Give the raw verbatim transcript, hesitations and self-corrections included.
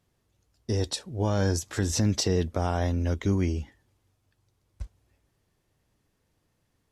It was presented by Nogui.